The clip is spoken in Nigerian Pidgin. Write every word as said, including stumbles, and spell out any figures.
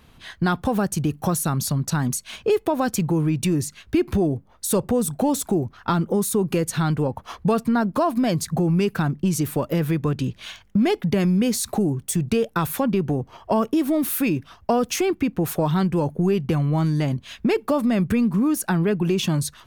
Na poverty dey cause am sometimes. If poverty go reduce, people suppose go school and also get handwork, but na government go make am easy for everybody. Make dem make school to dey affordable or even free, or train people for handwork wey dem wan learn. Make government bring rules and regulations